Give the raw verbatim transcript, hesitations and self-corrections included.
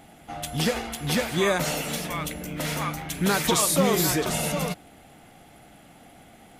Yeah, yeah, yeah. Not just music.